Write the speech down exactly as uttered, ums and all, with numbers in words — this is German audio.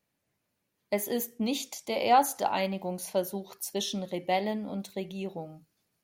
Es ist nicht der erste Einigungsversuch zwischen Rebellen und Regierung.